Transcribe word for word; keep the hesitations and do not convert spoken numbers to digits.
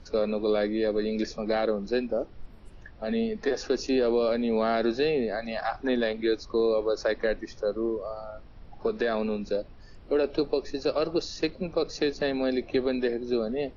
गर्नको लागि अब इङ्ग्लिसमा गाह्रो हुन्छ नि त। अनि त्यसपछि अब अनि उहाँहरू चाहिँ अनि आफ्नै ल्याङ्ग्वेजको अब साइकियाट्रिस्टहरू खोज्दै आउनुहुन्छ एउटा त्यो पक्ष चाहिँ। अर्को सेकेन्ड पक्ष चाहिँ मैले के पनि देखेको छु भने